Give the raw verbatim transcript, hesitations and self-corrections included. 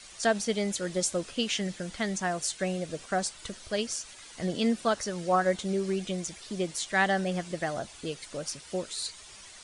Subsidence or dislocation from tensile strain of the crust took place, and the influx of water to new regions of heated strata may have developed the explosive force.